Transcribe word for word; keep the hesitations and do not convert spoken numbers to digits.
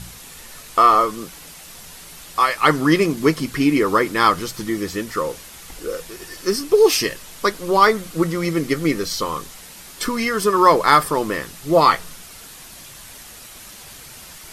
Um, I, I'm reading Wikipedia right now just to do this intro. Uh, this is bullshit. Like, why would you even give me this song? Two years in a row, Afro Man. Why?